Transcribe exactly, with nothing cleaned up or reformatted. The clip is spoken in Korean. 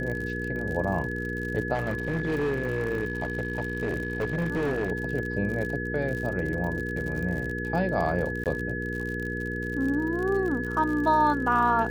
스트레스 시키는 거랑 일단은 품질을 다 똑같고 배송도 사실 국내 택배사를 이용하기 때문에 차이가 아예 없던데? 음, 한번 나